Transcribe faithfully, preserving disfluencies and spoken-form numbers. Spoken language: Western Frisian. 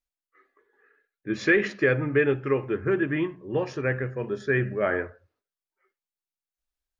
De seestjerren binne troch de hurde wyn losrekke fan de seeboaien.